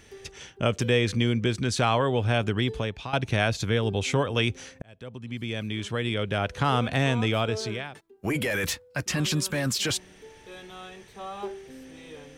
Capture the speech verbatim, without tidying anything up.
Of today's Noon Business Hour. We'll have the replay podcast available shortly at W B B M news radio dot com and the Odyssey app. We get it. Attention spans just...